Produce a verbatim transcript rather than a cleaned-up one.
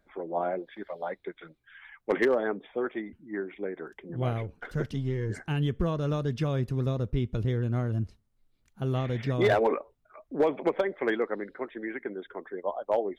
for a while and see if I liked it. And well, here I am thirty years later. Can you wow, imagine? thirty years. Yeah. And you brought a lot of joy to a lot of people here in Ireland. A lot of joy. Yeah, well, well, well thankfully, look, I mean, country music in this country, I've, I've always